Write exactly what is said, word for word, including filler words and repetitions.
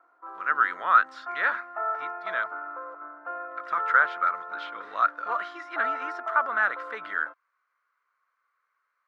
Whenever he wants. Yeah, he, you know... I've talked trash about him on this show a lot, though. Well, he's, you know, he's a problematic figure.